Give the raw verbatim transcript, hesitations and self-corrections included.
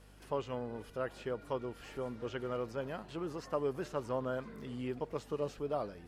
Tworzą w trakcie obchodów świąt Bożego Narodzenia, żeby zostały wysadzone i po prostu rosły dalej.